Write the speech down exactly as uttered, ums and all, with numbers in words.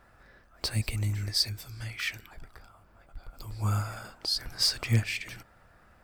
taking in this information, the words and the suggestion